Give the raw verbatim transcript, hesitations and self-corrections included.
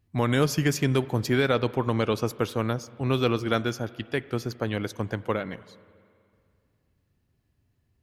Moneo sigue siendo considerado por numerosas personas uno de los grandes arquitectos españoles contemporáneos.